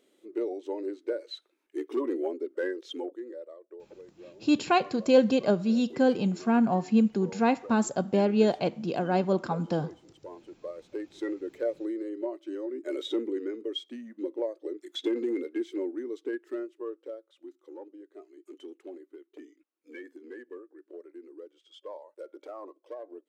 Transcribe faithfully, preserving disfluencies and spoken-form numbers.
bills on his desk, including one that bans smoking at outdoor playgrounds. He tried to tailgate a vehicle in front of him to drive past a barrier at the arrival counter. Sponsored by State Senator Kathleen A. Marchione and Assembly Member Steve McLaughlin, extending an additional real estate transfer tax with Columbia County until twenty fifteen. Nathan Mayberg reported in the Register Star that the town of Cloudrick